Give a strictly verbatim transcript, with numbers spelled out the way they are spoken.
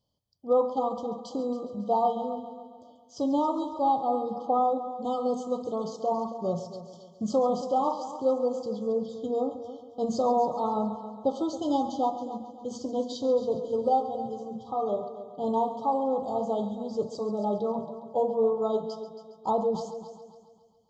row counter two value. So now we've got our required, now let's look at our staff list. And so our staff skill list is right here. And so um, the first thing I'm checking is to make sure that eleven isn't colored. And I color it as I use it so that I don't overwrite either